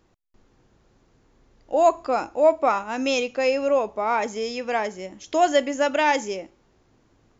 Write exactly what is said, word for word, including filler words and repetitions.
okko опа америка европа азия евразия что за безобразие